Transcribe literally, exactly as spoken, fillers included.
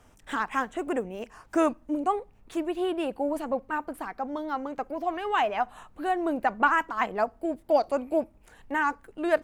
หาทางช่วยกูเดี๋ยวนี้คือมึงต้องคิดวิธีดีกูสามาปรึกษากับมึงอะมึงแต่กูทนไม่ไหวแล้วเพื่อนมึงจะบ้าตายแล้วกูโกรธจนกูหน้าเลือด